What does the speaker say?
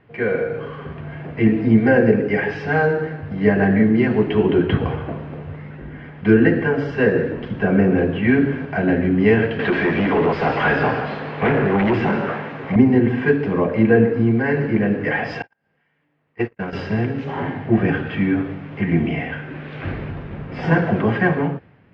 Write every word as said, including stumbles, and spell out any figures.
Cœur et l'iman et l'ihsan, il y a la lumière autour de toi. De l'étincelle qui t'amène à Dieu à la lumière qui te fait vivre dans sa présence. Ouais, vous voyez ça? Min al-fitra ila al-iman ila al-ihsan. Étincelle, ouverture et lumière. C'est ça qu'on doit faire, non?